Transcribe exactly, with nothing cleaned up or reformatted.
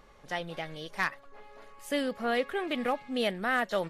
ใจมีดังนี้ค่ะสื่อเผยเครื่องบินรบเมียนมาโจม